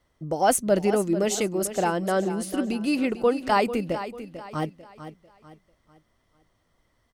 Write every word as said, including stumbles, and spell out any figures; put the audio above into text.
Boss ಬರ್ದಿರೋ ವಿಮರ್ಶೆಗೋಸ್ಕರ ನಾನು ಉಸ್ರು ಬಿಗಿ ಹಿಡ್ಕೊಂಡ್ ಕಾಯ್ತಿದ್ದೆ.